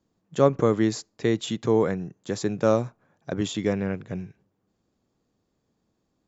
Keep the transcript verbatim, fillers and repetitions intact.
John Purvis Tay Chee Toh and Jacintha Abisheganaden